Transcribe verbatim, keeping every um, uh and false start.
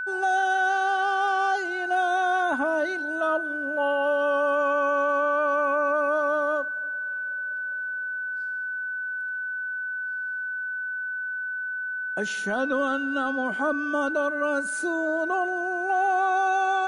لا إله إلا الله أشهد أن محمد رسول الله